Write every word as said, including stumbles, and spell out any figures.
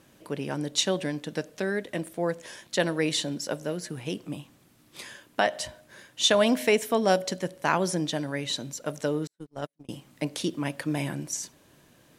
equity on the children to the third and fourth generations of those who hate me, but showing faithful love to the thousand generations of those who love me and keep my commands.